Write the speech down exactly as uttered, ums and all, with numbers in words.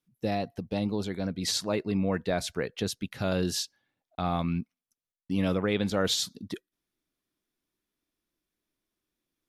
that the Bengals are going to be slightly more desperate just because, um, you know, the Ravens are